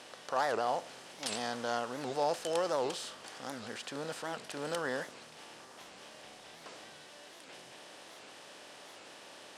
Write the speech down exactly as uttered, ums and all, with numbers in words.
pry it out and uh, remove all four of those. Um, there's two in the front, two in the rear.